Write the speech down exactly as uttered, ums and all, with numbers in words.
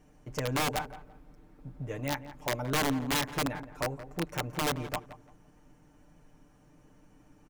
เจอลูกอ่ะเดี๋ยวนี้พอมันเริ่มมากขึ้นอ่ะเขาพูดคำที่ไม่ดีต่อ